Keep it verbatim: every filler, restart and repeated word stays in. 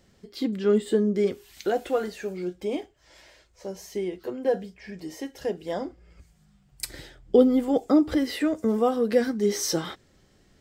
Type Joy Sunday, la toile est surjetée. Ça c'est comme d'habitude et c'est très bien. Au niveau impression, on va regarder ça.